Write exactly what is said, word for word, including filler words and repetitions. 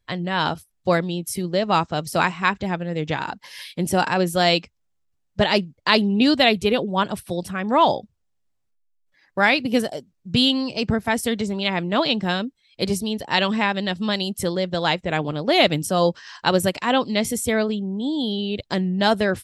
enough for me to live off of. So I have to have another job. And so I was like, but I, I knew that I didn't want a full-time role, right? Because being a professor doesn't mean I have no income. It just means I don't have enough money to live the life that I want to live. And so I was like, I don't necessarily need another